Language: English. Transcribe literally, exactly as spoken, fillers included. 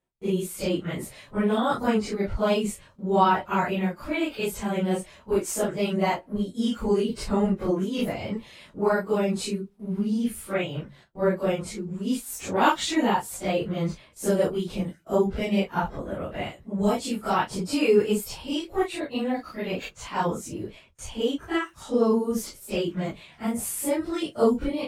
these statements. We're not going to replace what our inner critic is telling us with something that we equally don't believe in. We're going to reframe. We're going to restructure that statement so that we can open it up a little bit. What you've got to do is take what your inner critic tells you, take that closed statement and simply open it